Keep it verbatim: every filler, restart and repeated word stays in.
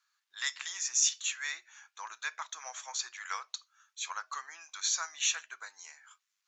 L'église est située dans le département français du Lot, sur la commune de Saint-Michel-de-Bagnères.